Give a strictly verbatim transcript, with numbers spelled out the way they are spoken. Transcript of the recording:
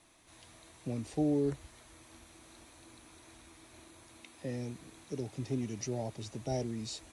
one four, and it'll continue to drop as the batteries